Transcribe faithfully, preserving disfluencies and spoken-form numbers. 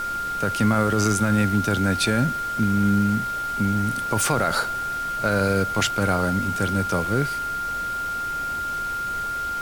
takie małe rozeznanie w internecie. Po forach poszperałem internetowych